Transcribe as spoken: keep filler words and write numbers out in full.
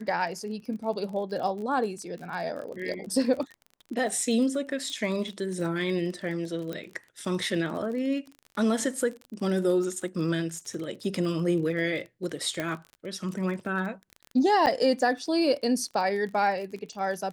guy, so he can probably hold it a lot easier than I ever would be able to. That seems like a strange design in terms of like functionality. Unless it's like one of those it's like meant to like you can only wear it with a strap or something like that. Yeah, it's actually inspired by the guitars that